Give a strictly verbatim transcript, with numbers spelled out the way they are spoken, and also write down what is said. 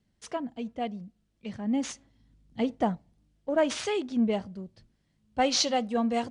Azkan aitari, eganez, aita, orai ze egin behar dut. Paisera joan behar